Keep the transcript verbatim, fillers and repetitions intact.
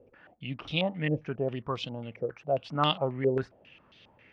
You can't minister to every person in the church. That's not a realistic